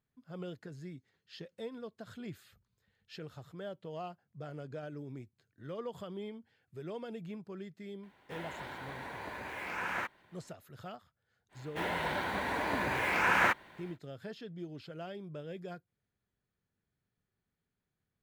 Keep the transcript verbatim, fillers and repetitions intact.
המרכזי שאין לו תחליף של חכמי התורה בהנהגה הלאומית. לא לוחמים ולא מנהיגים פוליטיים, אלא חכמי התורה. נוסף לכך, זו היא מתרחשת בירושלים ברגע